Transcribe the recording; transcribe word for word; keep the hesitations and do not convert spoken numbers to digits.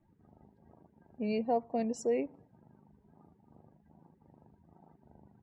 You need help going to sleep?